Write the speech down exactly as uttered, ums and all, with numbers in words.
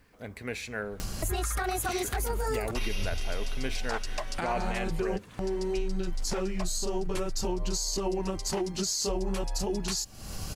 And Commissioner... Yeah, we'll give him that title. Commissioner Rob Manfred. I don't mean to tell you so, but I told you so, and I told you so, and I told you so.